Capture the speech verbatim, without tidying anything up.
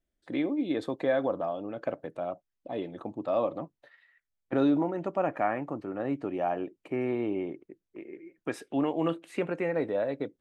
escribo y eso queda guardado en una carpeta ahí en el computador, ¿no? Pero de un momento para acá encontré una editorial que, eh, pues uno, uno siempre tiene la idea de que